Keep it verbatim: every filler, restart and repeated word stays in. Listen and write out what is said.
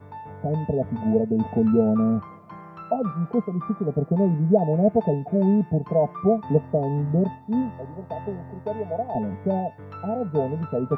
sempre la figura del coglione. Oggi questo è difficile perché noi viviamo un'epoca in cui purtroppo l'offendersi è diventato un criterio morale, cioè ha ragione di solito